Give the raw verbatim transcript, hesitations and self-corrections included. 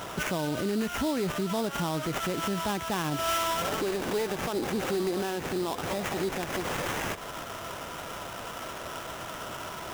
Sol in a notoriously volatile district of Baghdad. We're, we're the front people in the American lot, okay, so be careful.